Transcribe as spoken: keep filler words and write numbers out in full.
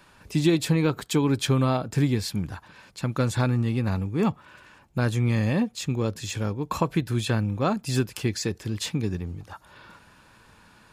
디제이 천이가 그쪽으로 전화 드리겠습니다. 잠깐 사는 얘기 나누고요. 나중에 친구와 드시라고 커피 두 잔과 디저트 케이크 세트를 챙겨드립니다.